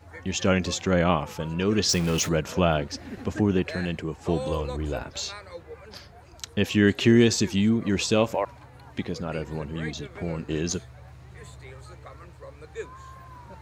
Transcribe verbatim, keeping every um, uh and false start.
You're starting to stray off and noticing those red flags before they turn into a full-blown relapse. If you're curious if you yourself are, because not everyone who uses porn is a